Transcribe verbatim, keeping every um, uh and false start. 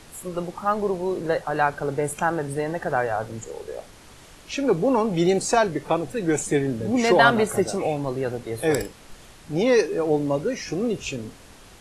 aslında bu kan grubuyla alakalı beslenme bize ne kadar yardımcı oluyor? Şimdi bunun bilimsel bir kanıtı gösterilmedi. Bu neden bir seçim kadar olmalı ya da diye soruyorum. Evet. Niye olmadı? Şunun için